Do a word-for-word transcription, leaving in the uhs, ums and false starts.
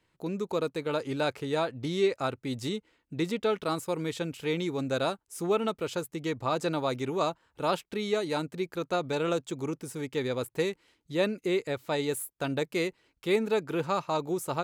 ಕುಂದುಕೊರತೆಗಳ ಇಲಾಖೆಯ DARPG, digital transformation ಶ್ರೇಣಿ ಒಂದರ ಸುವರ್ಣ ಪ್ರಶಸ್ತಿಗೆ ಭಾಜನವಾಗಿರುವ ರಾಷ್ಟ್ರೀಯ ಯಾಂತ್ರೀಕೃತ ಬೆರಳಚ್ಚು ಗುರುತಿಸುವಿಕೆ ವ್ಯವಸ್ಥೆ ಎನ್ಎಎಫ್ಐಎಸ್ ತಂಡಕ್ಕೆ ಕೇಂದ್ರ ಗೃಹ ಹಾಗೂ ಸಹಕಾರ